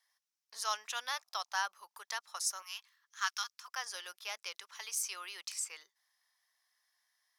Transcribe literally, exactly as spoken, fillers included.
যন্ত্ৰণাত ততা ভুকুতা ফচঙে হাতত থকা জলকীয়া টেঁটুফালি চিঞৰি উঠিছিল।